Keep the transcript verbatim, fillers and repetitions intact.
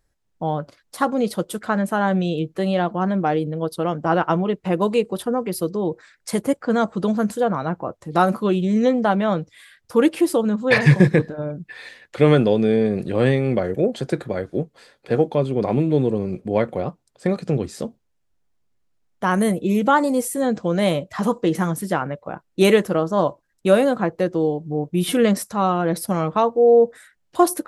어, 차분히 저축하는 사람이 일 등이라고 하는 말이 있는 것처럼 나는 아무리 백억이 있고 천억이 있어도 재테크나 부동산 투자는 안 할 것 같아. 나는 그걸 잃는다면 돌이킬 수 없는 후회할 것 같거든. 그러면 너는 여행 말고 재테크 말고 백억 가지고 남은 돈으로는 뭐 할 거야? 생각했던 거 있어? 나는 일반인이 쓰는 돈의 다섯 배 이상은 쓰지 않을 거야. 예를 들어서 여행을 갈 때도 뭐 미슐랭 스타 레스토랑을 가고 퍼스트